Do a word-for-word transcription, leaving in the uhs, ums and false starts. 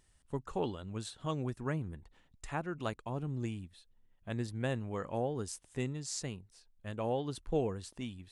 For Colan was hung with raiment, tattered like autumn leaves, and his men were all as thin as saints, and all as poor as thieves.